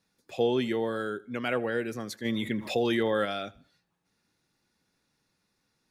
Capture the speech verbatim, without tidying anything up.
pull your, no matter where it is on the screen, you can pull your, uh,